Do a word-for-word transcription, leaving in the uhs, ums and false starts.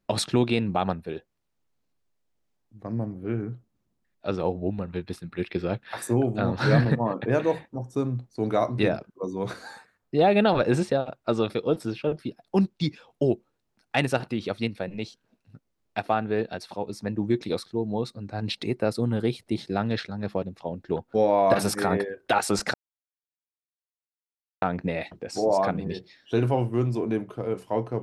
Aufs Klo gehen, wann man will. Wann man will. Also auch wo man will, bisschen blöd gesagt. Ach so, wo Ähm, man, ja, normal. Ja, doch, macht Sinn. So ein ja, Gartenpinsel oder so. ja, genau, weil es ist ja, also für uns ist es schon viel. Und die, oh, eine Sache, die ich auf jeden Fall nicht erfahren will als Frau, ist, wenn du wirklich aufs Klo musst und dann steht da so eine richtig lange Schlange vor dem Frauenklo. Boah, Das ist krank. nee. Das ist krank. Nee, das, das Boah, kann ich nee. nicht. Stell dir vor, wir würden so in dem K- äh, Frauenkörper